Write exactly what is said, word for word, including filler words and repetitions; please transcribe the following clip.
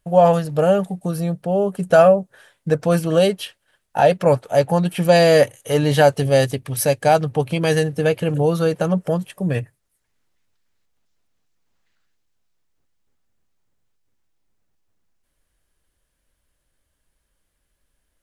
o arroz branco, cozinha um pouco e tal, depois do leite. Aí pronto. Aí quando tiver, ele já tiver tipo secado um pouquinho, mas ainda tiver cremoso, aí tá no ponto de comer.